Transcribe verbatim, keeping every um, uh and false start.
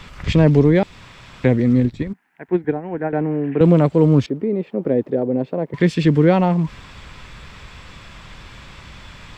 Și n-ai buruia, prea bine mielcim. Ai pus granulele alea, nu rămân acolo mult și bine și nu prea ai treabă în așa, dacă crește și buruiana.